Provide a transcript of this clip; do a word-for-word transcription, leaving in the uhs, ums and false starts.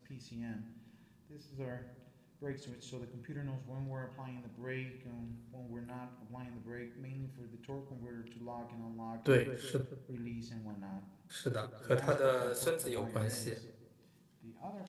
P C M. This is our brake switch, so the computer knows when we're applying the brake and when we're not applying the brake, mainly for the torque converter to lock and unlock, 对，是的 release and whatnot. 是的，和它的孙子有关系。The other